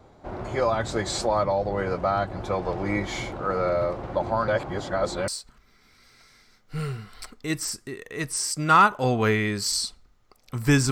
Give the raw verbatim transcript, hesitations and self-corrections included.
he'll actually slide all the way to the back until the leash or the, the harness gets got in. It's, it's not always visible.